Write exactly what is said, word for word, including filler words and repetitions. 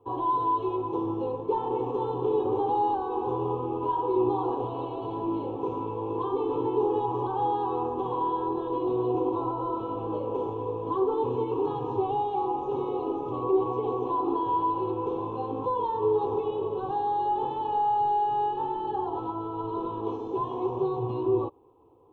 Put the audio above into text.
There's gotta be something more, gotta be more than this. I need a little less time, I need a little more bliss. I'm gonna take my chances, taking a chance I might find what I'm looking for. There's gotta be something more.